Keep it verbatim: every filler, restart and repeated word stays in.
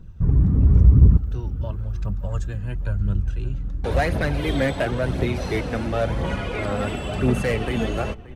तो ऑलमोस्ट हम पहुंच गए हैं टर्मिनल थ्री। तो गाइस फाइनली मैं terminal three get number two से एंट्री लूँगा।